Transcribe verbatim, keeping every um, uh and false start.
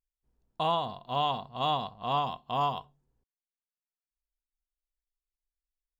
ああああああああ